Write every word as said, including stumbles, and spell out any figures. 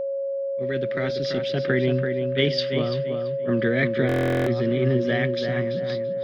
Over the process of separating base flow from direct rise and in his Zach science.